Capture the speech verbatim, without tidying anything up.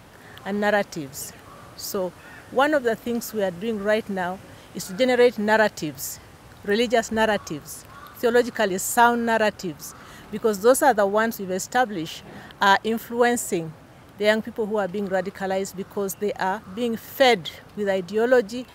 and narratives. So one of the things we are doing right now is to generate narratives, religious narratives, theologically sound narratives, because those are the ones we've established are influencing the young people who are being radicalized, because they are being fed with ideology